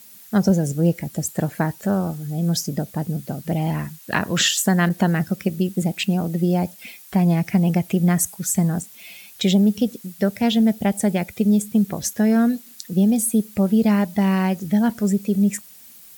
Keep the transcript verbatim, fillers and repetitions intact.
No to zase bude katastrofa, to nemusí dopadnúť dobre a, a už sa nám tam ako keby začne odvíjať tá nejaká negatívna skúsenosť. Čiže my keď dokážeme pracovať aktívne s tým postojom, vieme si povyrábať veľa pozitívnych